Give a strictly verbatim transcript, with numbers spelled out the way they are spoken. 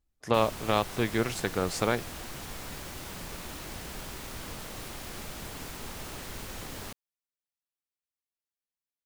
rahatlığı görürse Galatasaray